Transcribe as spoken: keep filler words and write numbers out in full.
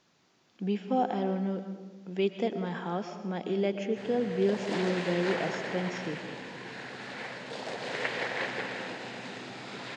Before I renovated my house, my electrical bills were very expensive.